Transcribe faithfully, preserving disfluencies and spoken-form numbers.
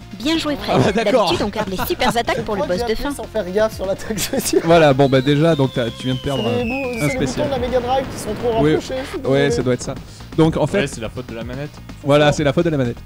Bien joué Fred. Ah bah, d'habitude on garde les super attaques pour le boss de fin. Sans faire gaffe sur l'attaque spéciale. Voilà, bon bah déjà donc tu viens de perdre un, les un spécial. C'est les boutons de la Mega Drive qui sont trop rapprochés. Oui. Ouais, ça doit être ça. Donc en fait, ouais, c'est la faute de la manette. Ouais, c'est la faute de la manette.